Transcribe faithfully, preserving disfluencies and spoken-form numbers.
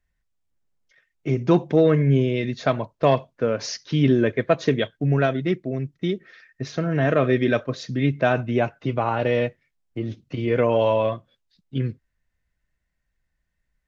E dopo ogni, diciamo, tot skill che facevi, accumulavi dei punti e se non erro avevi la possibilità di attivare il tiro in